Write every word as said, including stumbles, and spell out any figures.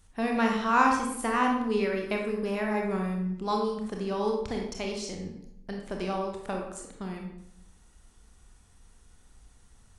Oh, my heart is sad and weary everywhere I roam, longing for the old plantation and for the old folks at home.